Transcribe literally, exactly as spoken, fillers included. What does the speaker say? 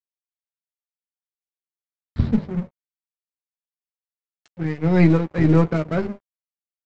Bueno, ahí lo, ahí lo tapas.